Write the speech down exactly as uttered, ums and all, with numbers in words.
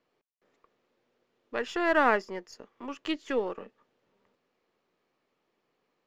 большая разница мушкетеры